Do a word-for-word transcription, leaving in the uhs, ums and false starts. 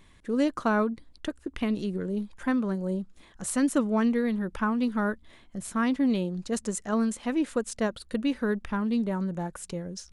Julia Cloud took the pen eagerly, tremblingly, a sense of wonder in her pounding heart, and signed her name just as Ellen's heavy footsteps could be heard pounding down the back stairs.